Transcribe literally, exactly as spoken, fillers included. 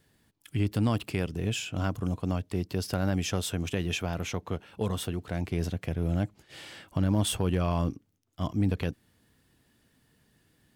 Ugye itt a nagy kérdés, a háborúnak a nagy tétje, ez talán nem is az, hogy most egyes városok orosz vagy ukrán kézre kerülnek, hanem az, hogy a, a mind a két